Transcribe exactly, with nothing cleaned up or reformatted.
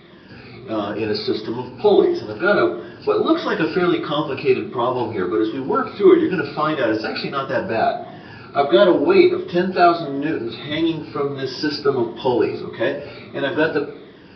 uh, in a system of pulleys. And I've got a what looks like a fairly complicated problem here, but as we work through it, you're going to find out it's actually not that bad. I've got a weight of ten thousand newtons hanging from this system of pulleys, okay? And I've got the